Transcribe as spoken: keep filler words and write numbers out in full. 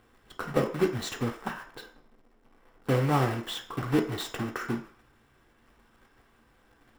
could but witness to a fact. Their lives could witness to a truth.